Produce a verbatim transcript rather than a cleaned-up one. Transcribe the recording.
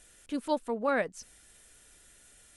Too full for words.